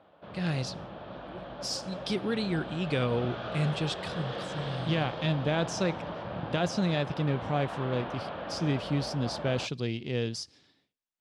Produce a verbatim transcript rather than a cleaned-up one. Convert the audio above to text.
Guys, get rid of your ego and just come clean. Yeah, and that's like, that's something I think I know probably for like the city of Houston especially is